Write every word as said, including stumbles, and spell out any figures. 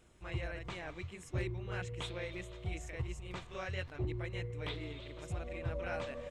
Моя родня, выкинь свои бумажки, свои листки. Сходи с ними в туалет, нам не понять твои лирики. Посмотри на брата.